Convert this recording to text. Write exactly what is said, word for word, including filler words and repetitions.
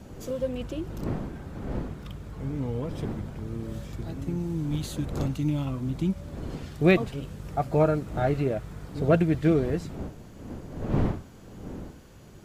through the meeting? I don't know what should we do. Should I we... think we should continue our meeting. Wait, okay. I've got an idea. So what do we do is